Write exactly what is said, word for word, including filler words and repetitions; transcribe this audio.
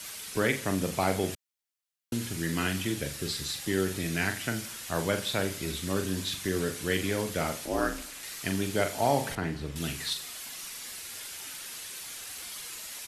break from the Bible to remind you that this is Spirit in Action. Our website is northern spirit radio dot org, and we've got all kinds of links.